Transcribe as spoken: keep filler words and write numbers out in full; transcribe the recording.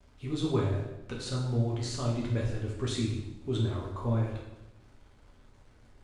He was aware that some more decided method of proceeding was now required.